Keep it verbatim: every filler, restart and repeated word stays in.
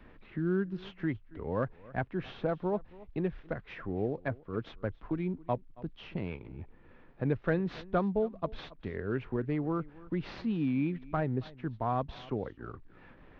secured the street door after several ineffectual efforts by putting up the chain, and the friends stumbled upstairs, where they were received by Mister Bob Sawyer,